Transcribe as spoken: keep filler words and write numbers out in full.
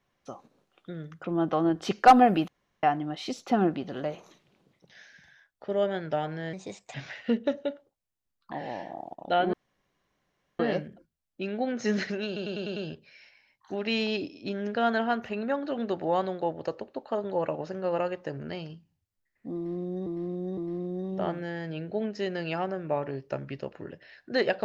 음. 그러면 너는 직감을 믿을래? 아니면 시스템을 믿을래? 그러면 나는 시스템을. 어, 나는 왜? 인공지능이 우리 인간을 한 백 명 정도 모아놓은 것보다 똑똑한 거라고 생각을 하기 때문에 음... 나는 인공지능이 하는 말을 일단 믿어볼래. 근데 약간